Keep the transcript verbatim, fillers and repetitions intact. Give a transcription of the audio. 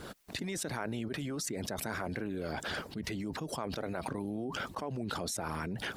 ที่นี่สถานีวิทยุเสียงจากทหารเรือวิทยุเพื่อความตระหนักรู้ข้อมูลข่าวสาร